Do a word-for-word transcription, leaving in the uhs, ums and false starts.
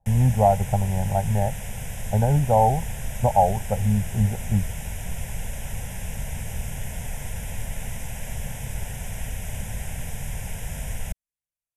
new driver coming in, like Nick. I know he's old, not old, but he's, he's, he's